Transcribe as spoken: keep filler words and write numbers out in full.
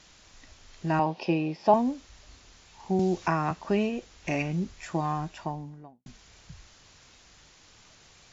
Lau Kay Song, Hoo Ah Kay and Chua Chong Long.